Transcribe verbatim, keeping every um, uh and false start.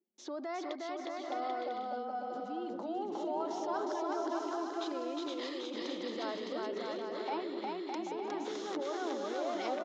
so that, so that uh, we go for some kind of change which is desirable, and, and this is a forum where